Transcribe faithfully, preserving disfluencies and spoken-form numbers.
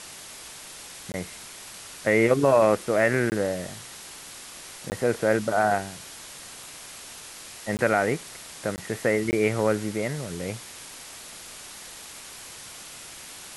ماشي. إيه، يلا سؤال. نسأل سؤال بقى. انت اللي عليك. انت مش لسه قايل لي ايه هو الفي بي ان ولا ايه؟